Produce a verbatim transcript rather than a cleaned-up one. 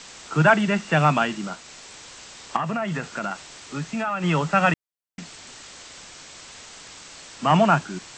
下り列車が参ります。危ないですから、内側にお下がり。まもなく、